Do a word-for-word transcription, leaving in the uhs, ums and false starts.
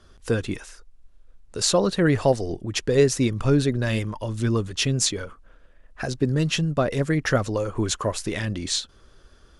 thirtieth. The solitary hovel, which bears the imposing name of Villa Vicencio, has been mentioned by every traveller who has crossed the Andes.